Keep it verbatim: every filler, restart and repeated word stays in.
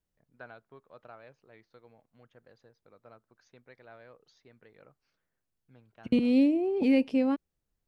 The Notebook otra vez, la he visto como muchas veces, pero The Notebook siempre que la veo, siempre lloro. Me encanta. Sí, ¿y de qué va?